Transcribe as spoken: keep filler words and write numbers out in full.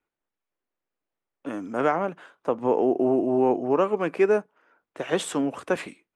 آآ ما باعمل طب و و و ورغم كده تحسّه مختفي.